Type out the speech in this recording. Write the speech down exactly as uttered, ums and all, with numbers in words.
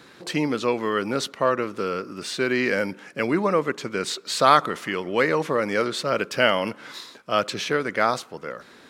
The team is over in this part of the, the city, and, and we went over to this soccer field way over on the other side of town uh, to share the gospel there.